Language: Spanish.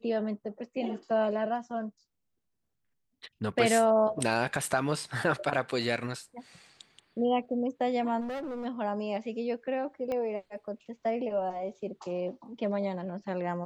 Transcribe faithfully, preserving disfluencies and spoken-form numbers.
definitivamente pues tienes toda la razón, No, pues pero nada, acá estamos para apoyarnos. mira que me está llamando mi mejor amiga, así que yo creo que le voy a ir a contestar y le voy a decir que, que mañana no salgamos.